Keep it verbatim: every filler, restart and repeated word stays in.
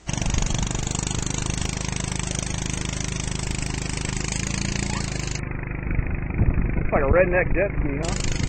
It's like a redneck jet ski, huh?